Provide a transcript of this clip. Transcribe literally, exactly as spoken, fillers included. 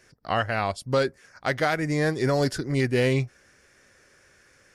our house. But I got it in. It only took me a day.